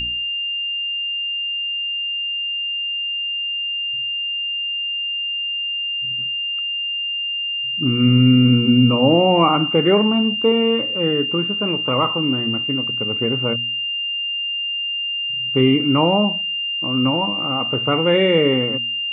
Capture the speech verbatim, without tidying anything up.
Mm, no, anteriormente, eh, tú dices en los trabajos, me imagino que te refieres a... Sí, no, no, a pesar de